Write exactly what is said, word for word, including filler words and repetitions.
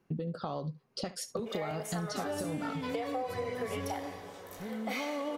been called Texokla and Texoma. Therefore, we recruited ten.